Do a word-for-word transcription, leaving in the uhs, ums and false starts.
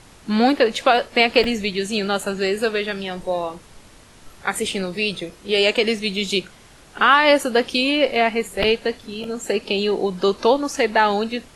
Muita, tipo, tem aqueles videozinhos, nossa, às vezes eu vejo a minha avó assistindo o vídeo, e aí aqueles vídeos de, ah, essa daqui é a receita que não sei quem, o, o doutor não sei da onde